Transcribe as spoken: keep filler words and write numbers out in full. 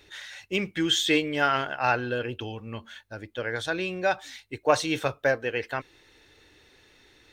In più segna al ritorno la vittoria casalinga e quasi gli fa perdere il cam